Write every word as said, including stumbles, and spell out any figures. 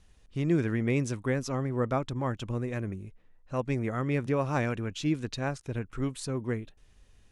He knew the remains of Grant's army were about to march upon the enemy, helping the Army of the Ohio to achieve the task that had proved so great.